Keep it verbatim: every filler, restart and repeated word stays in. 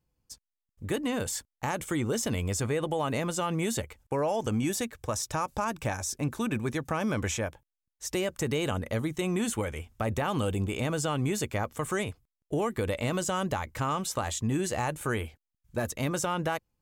Good news. Ad-free listening is available on Amazon Music for all the music plus top podcasts included with your Prime membership. Stay up to date on everything newsworthy by downloading the Amazon Music app for free or go to amazon.com slash news ad free. That's amazon dot com